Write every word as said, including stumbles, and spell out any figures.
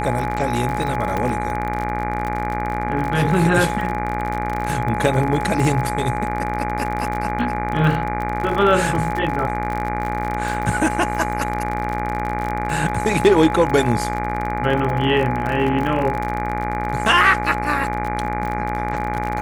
canal caliente en la parabólica. El beso de la gente. Un canal muy caliente. Somos los costeños. Así que voy con Venus. Bueno, bien, adivinó.